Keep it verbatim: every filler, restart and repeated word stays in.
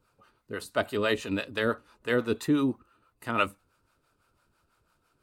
there's speculation that they're they're the two kind of